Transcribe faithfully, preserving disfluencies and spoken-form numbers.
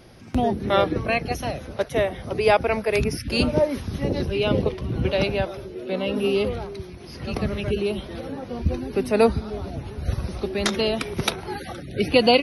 हाँ ट्रैक कैसा है? अच्छा है। अभी यहाँ पर हम करेंगे स्की। भैया हमको बिठाएंगे, आप पहनाएंगे ये स्की करने के लिए। तो चलो इसको पहनते हैं। इसके दर